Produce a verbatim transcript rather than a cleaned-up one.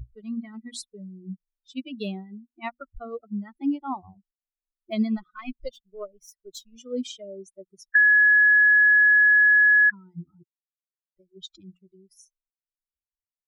Putting down her spoon, she began, apropos of nothing at all, and in the high-pitched voice which usually shows that this time they wish to introduce.